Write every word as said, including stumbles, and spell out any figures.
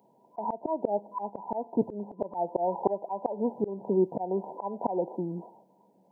The hotel guest asked a housekeeping supervisor who was outside his room to replenish some toiletries.